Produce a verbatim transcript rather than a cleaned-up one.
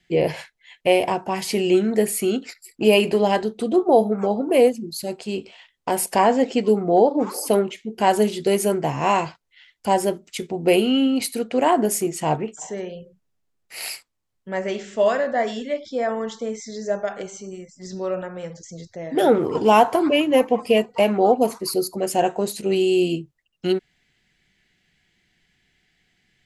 É a parte linda, assim, e aí do lado tudo morro, morro mesmo. Só que as casas aqui do morro são, tipo, casas de dois andar, casa, tipo, bem estruturada, assim, sabe? Sei. Mas aí fora da ilha que é onde tem esse, desaba... esse desmoronamento assim de terra. Não, lá também, né? Porque é, é morro, as pessoas começaram a construir